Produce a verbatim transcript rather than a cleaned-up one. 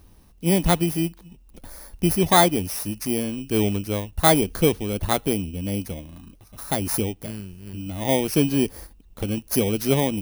因为他必须必须花一点时间，对，我们知道他也克服了他对你的那一种害羞感，嗯嗯，然后甚至可能久了之后，你